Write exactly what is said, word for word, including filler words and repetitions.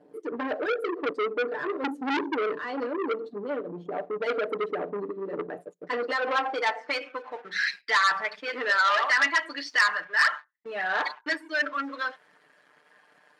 Bei uns im Coaching-Programm, und nicht nur in einem, würde schon mehrere durchlaufen, welche für durchlaufen, die du weißt das. Also ich glaube, du hast dir das Facebook-Gruppen-Starter-Kit. Genau. Damit hast du gestartet, ne? Ja. Bist du in unsere